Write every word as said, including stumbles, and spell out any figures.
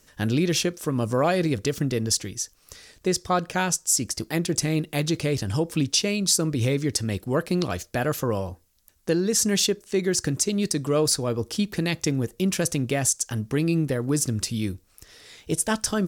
and leadership from a variety of different industries. This podcast seeks to entertain, educate and hopefully change some behaviour to make working life better for all. The listenership figures continue to grow, so I will keep connecting with interesting guests and bringing their wisdom to you. It's that time